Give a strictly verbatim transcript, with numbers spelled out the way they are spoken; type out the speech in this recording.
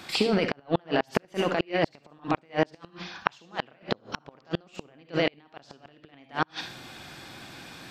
de cada una de las trece localidades que forman parte de ADESGAM asuma el reto, aportando su granito de arena para salvar el planeta